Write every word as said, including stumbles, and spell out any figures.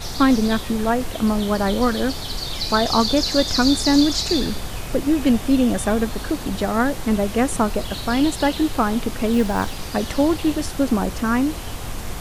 Find enough you like among what I order. Why, I'll get you a tongue sandwich too. But you've been feeding us out of the cookie jar, and I guess I'll get the finest I can find to pay you back. I told you this was my time.